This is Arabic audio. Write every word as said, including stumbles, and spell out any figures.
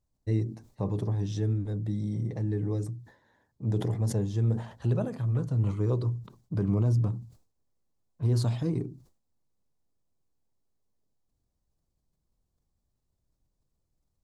زايد، فبتروح الجيم بيقلل الوزن. بتروح مثلا الجيم، خلي بالك عامة الرياضة بالمناسبة هي صحية.